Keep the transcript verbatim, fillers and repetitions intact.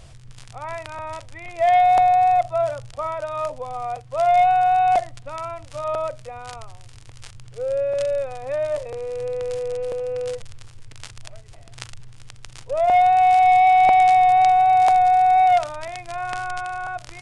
I ain't gonna be here but a quite a while before the sun go down. Hey, hey, hey. Oh,